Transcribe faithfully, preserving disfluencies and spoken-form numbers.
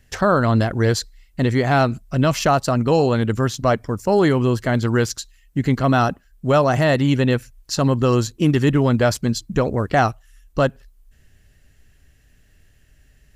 turn on that risk. And if you have enough shots on goal and a diversified portfolio of those kinds of risks, you can come out well ahead, even if some of those individual investments don't work out. But